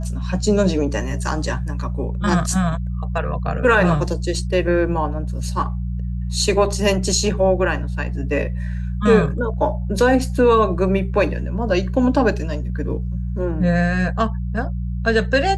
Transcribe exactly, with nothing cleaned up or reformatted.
つの八の字みたいなやつあんじゃん。なんかこう、なんつうの。わかるわかる。ぐらいの形してる、まあなんつうの、さ、よん、ごセンチ四方ぐらいのサイズで、で、うん、なんか材質はグミっぽいんだよね。まだ一個も食べてないんだけど。うん。へえ、あ、あ、じゃあプレッ